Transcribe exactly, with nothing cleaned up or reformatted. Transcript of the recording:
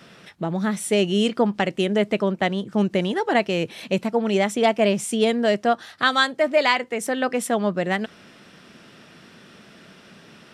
Vamos a seguir compartiendo este contenido para que esta comunidad siga creciendo. Estos amantes del arte, eso es lo que somos, ¿verdad?